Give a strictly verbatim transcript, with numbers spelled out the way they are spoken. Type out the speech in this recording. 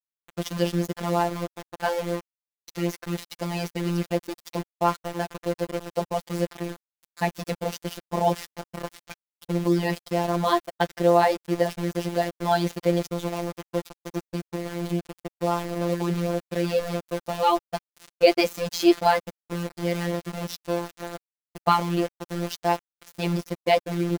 Ночью даже не закрывали, не показывали, что есть крышечка, но если вы не хотите, чтобы пахло на какое-то время, то просто закрыли. Хотите просто, чтобы просто, просто, чтобы был легкий аромат, открываете и даже не зажигаете. Ну а если, конечно же, вам это хочется закрыть, тепла, новогоднего настроения, то, пожалуйста, этой свечи хватит. Я реально думаю, что пару лет, потому что семьдесят пять миллилитров